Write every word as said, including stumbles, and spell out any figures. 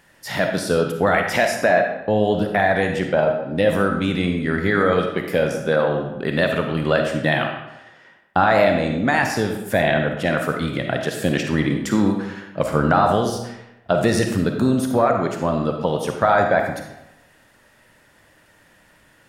episodes where I test that old adage about never meeting your heroes because they'll inevitably let you down. I am a massive fan of Jennifer Egan. I just finished reading two of her novels, A Visit from the Goon Squad, which won the Pulitzer Prize back in